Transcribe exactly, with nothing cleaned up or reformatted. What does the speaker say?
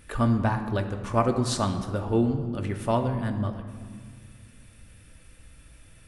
Come back like the prodigal son to the home of your father and mother.